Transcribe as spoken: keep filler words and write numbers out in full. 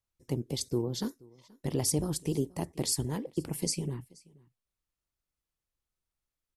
tempestuosa per la seva hostilitat personal i professional.